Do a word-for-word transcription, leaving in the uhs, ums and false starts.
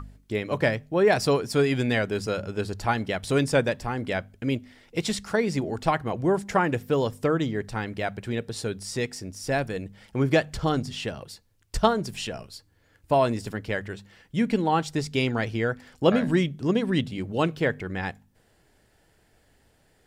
game. Okay, well, yeah, so so even there, there's a there's a time gap. So inside that time gap, I mean, it's just crazy what we're talking about. We're trying to fill a thirty-year time gap between episode six and seven, and we've got tons of shows, tons of shows following these different characters. You can launch this game right here. Let All me right. read. Let me read to you one character, Matt.